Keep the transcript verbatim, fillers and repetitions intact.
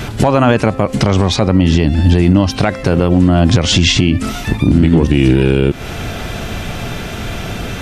poden haver tra transversat a més gent, és a dir, no es tracta d'un exercici... Com vols dir...